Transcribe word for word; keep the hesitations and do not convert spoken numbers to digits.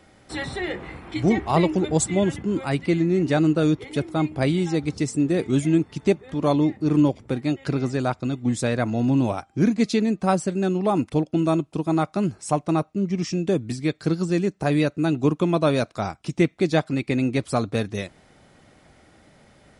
Бул Алыкул Осмоновдун айкелинин жанында өтүп жаткан поэзия кечесинде өзүнүн китеп тууралуу ырын окуп берген кыргыз эл акыны Гүлсайра Момунова. Ыр кеченин таасиринен улам толкунданып турган акын салтанаттын жүрүшүндө бизге кыргыз эли табиятынан көркөм адабиятка, китепке жакын экенин кеп салып берди.